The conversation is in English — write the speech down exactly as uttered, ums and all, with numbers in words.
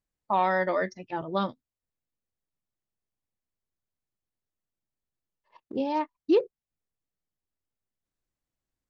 card or take out a loan. Yeah, you